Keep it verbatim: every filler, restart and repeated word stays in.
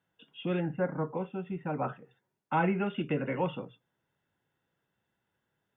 Suelen ser rocosos y salvajes, áridos y pedregosos.